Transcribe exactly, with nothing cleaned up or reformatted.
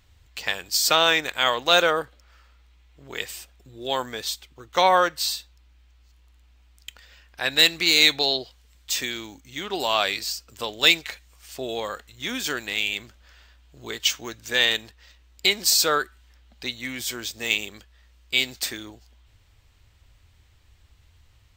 can sign our letter with warmest regards, and then be able to utilize the link for username, which would then insert the user's name into